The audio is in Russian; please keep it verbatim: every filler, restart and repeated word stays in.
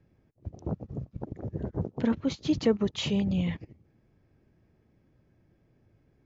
пропустить обучение